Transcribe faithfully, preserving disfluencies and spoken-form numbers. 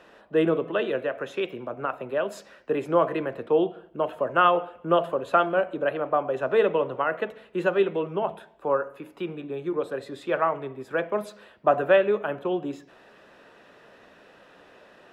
They know the player, they appreciate him, but nothing else. There is no agreement at all, not for now, not for the summer. Ibrahima Bamba is available on the market. He's available not for fifteen million euros as you see around in these reports, but the value, I'm told, is